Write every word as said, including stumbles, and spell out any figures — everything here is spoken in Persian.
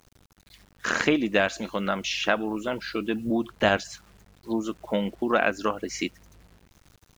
خیلی درس میخوندم. شب و روزم شده بود درس. روز کنکور از راه رسید.